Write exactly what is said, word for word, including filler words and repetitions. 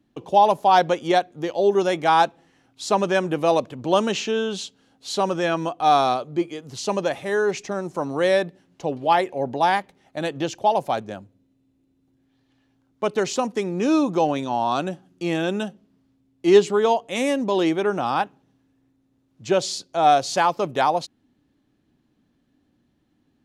qualify, but yet the older they got, some of them developed blemishes, some of them, uh, be, some of the hairs turned from red to white or black, and it disqualified them. But there's something new going on in Israel, and believe it or not, just uh, south of Dallas.